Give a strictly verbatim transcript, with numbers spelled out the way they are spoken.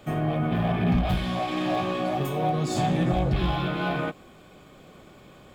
この白い